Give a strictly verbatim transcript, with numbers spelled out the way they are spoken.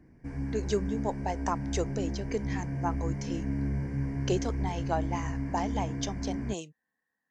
được dùng như một bài tập chuẩn bị cho kinh hành và ngồi thiền. Kỹ thuật này gọi là bái lạy trong chánh niệm.